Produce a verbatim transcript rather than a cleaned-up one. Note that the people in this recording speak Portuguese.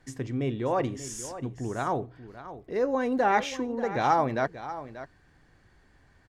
lista de melhores, no plural, eu ainda acho legal, ainda